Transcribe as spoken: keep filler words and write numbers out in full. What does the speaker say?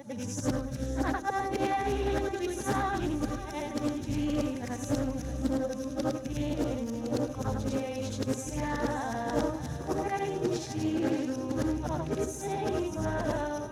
Sem igual.